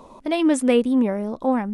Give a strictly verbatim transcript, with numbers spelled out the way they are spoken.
The name was Lady Muriel Orme.